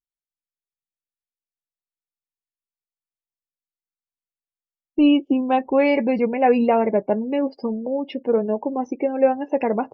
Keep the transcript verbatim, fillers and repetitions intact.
Sí, sí, me acuerdo, yo me la vi, la verdad también me gustó mucho, pero no, como así que no le van a sacar más